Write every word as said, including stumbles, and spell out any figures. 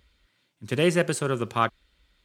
In today's episode of the podcast,